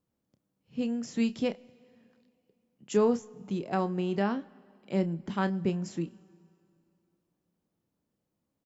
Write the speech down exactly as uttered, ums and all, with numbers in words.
Heng Swee Keat Jose D'Almeida and Tan Beng Swee